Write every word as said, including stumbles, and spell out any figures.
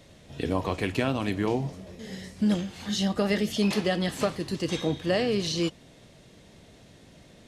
Il y avait encore quelqu'un dans les bureaux? Non, j'ai encore vérifié une toute dernière fois que tout était complet et j'ai...